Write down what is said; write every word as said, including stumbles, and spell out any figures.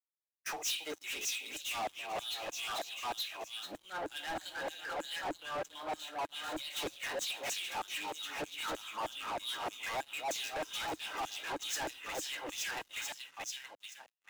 çok şiddetli bir çağırıyor. Bunlar alakalı kalacak dağıtmalar gerçekten yapıyor. Güzel.